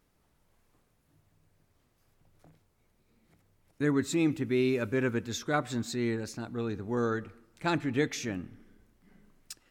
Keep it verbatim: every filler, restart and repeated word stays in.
there would seem to be a bit of a discrepancy, that's not really the word, contradiction